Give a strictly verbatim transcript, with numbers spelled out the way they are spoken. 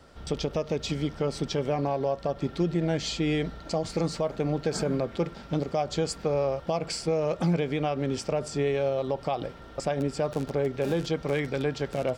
Societatea civică suceveană a luat atitudine și s-au strâns foarte multe semnături pentru ca acest parc să revină administrației locale. S-a inițiat un proiect de lege, proiect de lege care a